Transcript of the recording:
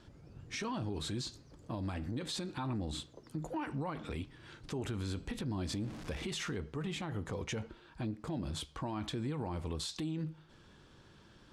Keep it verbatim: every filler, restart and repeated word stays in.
Shire horses are magnificent animals and quite rightly thought of as epitomising the history of British agriculture and commerce prior to the arrival of steam,